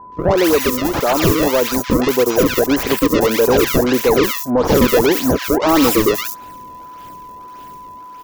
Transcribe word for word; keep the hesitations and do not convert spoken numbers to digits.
ಮೇಘಾಲಯದಲ್ಲಿ ಸಾಮಾನ್ಯವಾಗಿ ಕಂಡುಬರುವ ಸರೀಸೃಪಗಳೆಂದರೆ ಹಲ್ಲಿಗಳು, ಮೊಸಳೆಗಳು ಮತ್ತು ಆನೆಗಳು.